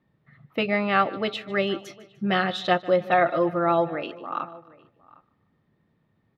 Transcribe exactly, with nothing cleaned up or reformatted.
figuring out which rate matched up with our overall rate law.